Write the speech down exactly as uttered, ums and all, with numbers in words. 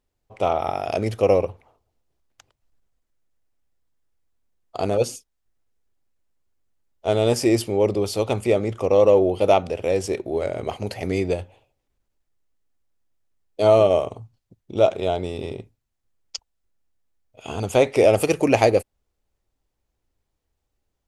بتاع امير كرارة. انا بس انا ناسي اسمه برضه، بس هو كان فيه امير كرارة وغادة عبد الرازق ومحمود حميدة. اه. لا يعني، انا فاكر انا فاكر كل حاجة.